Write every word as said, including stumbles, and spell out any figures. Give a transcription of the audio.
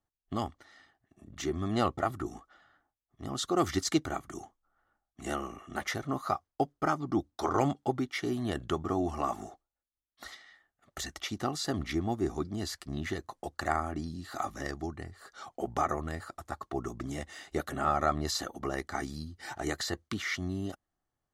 No, Jim měl pravdu. Měl skoro vždycky pravdu. Měl na Černocha opravdu kromobyčejně dobrou hlavu. Předčítal jsem Jimovi hodně z knížek o králích a vévodech, o baronech a tak podobně, jak náramně se oblékají a jak se pyšní